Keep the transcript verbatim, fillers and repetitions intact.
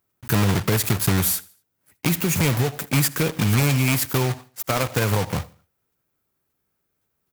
към Европейския съюз. Източният блок иска и винаги е искал старата Европа.